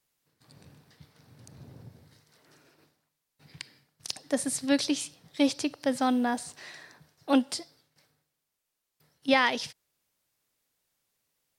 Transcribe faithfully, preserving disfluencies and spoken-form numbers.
Das ist wirklich richtig besonders. Und ja, ich